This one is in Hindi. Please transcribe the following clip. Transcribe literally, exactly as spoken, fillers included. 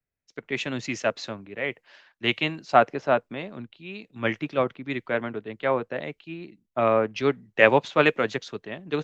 एक्सपेक्टेशन उसी हिसाब से होंगी, राइट? लेकिन साथ के साथ में उनकी मल्टी क्लाउड की भी रिक्वायरमेंट होते हैं। क्या होता है कि अ, जो डेवऑप्स वाले प्रोजेक्ट्स होते हैं, देखो